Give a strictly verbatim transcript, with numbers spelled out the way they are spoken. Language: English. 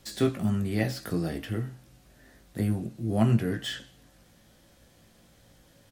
stood on the escalator. They wondered